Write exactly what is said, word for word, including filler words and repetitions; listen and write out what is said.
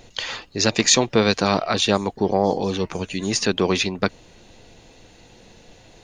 Les infections peuvent être à germe courant ou opportunistes d'origine bactérienne.